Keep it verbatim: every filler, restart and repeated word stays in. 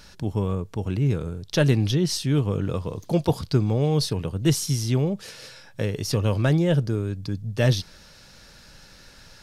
pour, euh, pour les euh, challenger sur leur comportement, sur leurs décisions et sur leur manière de, de, d'agir.